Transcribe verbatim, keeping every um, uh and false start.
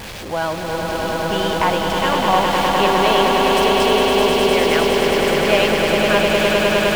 Well, we'll be at a town hall in May, since we'll be there now. Today,